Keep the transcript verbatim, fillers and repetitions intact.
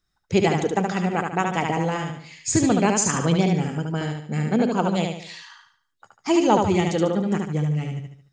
เพดานจุดตั้งค่าน้ำหนักร่างกายด้านล่างซึ่งมันรักษาไว้แน่นหนามากๆนะนั่นหมายความว่าไงให้เราพยายามจะลดน้ำหนักยังไง